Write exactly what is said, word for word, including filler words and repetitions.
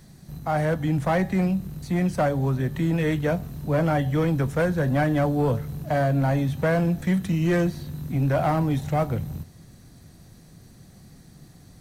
I have been fighting since I was a teenager when I joined the first Anyanya War, and I spent fifty years in the army struggle.